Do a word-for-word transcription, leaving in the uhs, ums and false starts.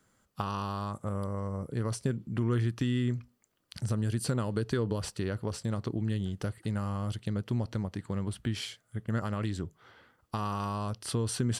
A je vlastně důležitý zaměřit se na obě ty oblasti, jak vlastně na to umění, tak i na, řekněme, tu matematiku, nebo spíš, řekněme, analýzu. A co si myslím,